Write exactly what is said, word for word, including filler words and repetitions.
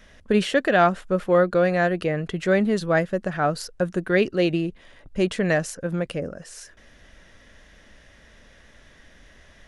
But he shook it off before going out again to join his wife at the house of the great lady patroness of Michaelis.